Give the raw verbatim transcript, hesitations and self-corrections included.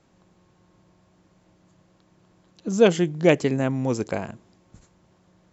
зажигательная музыка